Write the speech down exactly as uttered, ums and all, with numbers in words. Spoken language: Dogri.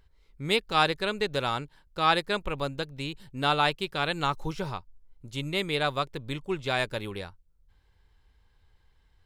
में कार्यक्रम दे दुरान कार्यक्रम प्रबंधक दी नलायकी कारण नाखुश हा, जि'न्नै मेरा वक्त बिलकुल जाया करी ओड़ेआ।